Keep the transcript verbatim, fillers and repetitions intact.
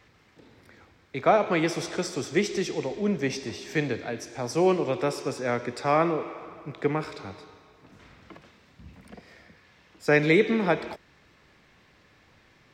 Egal, ob man Jesus Christus wichtig oder unwichtig findet als Person oder das, was er getan und gemacht hat. Sein Leben hat